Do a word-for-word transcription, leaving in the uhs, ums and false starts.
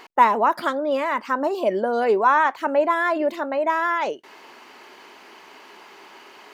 แต่ว่าครั้งนี้ทำให้เห็นเลยว่าทำไม่ได้ยูทำไม่ได้